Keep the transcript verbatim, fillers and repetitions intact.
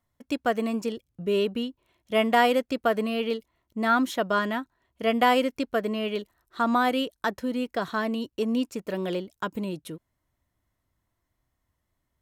രണ്ടായിരത്തിപതിനഞ്ചിൽ baby, രണ്ടായിരത്തിപതിനേഴിൽ നാം ഷബാന, രണ്ടായിരത്തിപതിനേഴിൽ ഹമാരി അധുരി കഹാനി എന്നീ ചിത്രങ്ങളിൽ അഭിനയിച്ചു.